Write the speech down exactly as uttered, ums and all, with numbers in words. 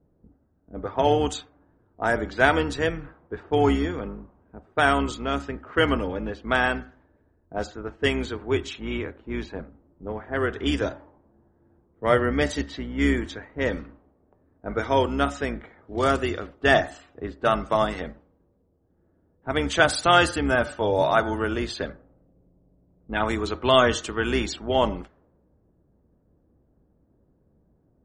And behold, I have examined him before you, and have found nothing criminal in this man as to the things of which ye accuse him, nor Herod either. For I remitted to you to him, and behold, nothing worthy of death is done by him. Having chastised him, therefore, I will release him. Now he was obliged to release one